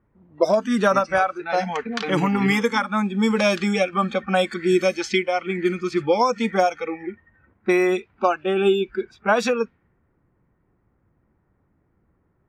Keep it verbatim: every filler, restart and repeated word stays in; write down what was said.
बहुत ही ज़्यादा प्यार दिता है। हुण उम्मीद करदा हूँ जिम्मी वड़ैच दी एल्बम च अपना एक गीत है जस्सी डार्लिंग जिन्होंने तुसीं बहुत ही प्यार करूँगी ते तुहाडे लई एक स्पैशल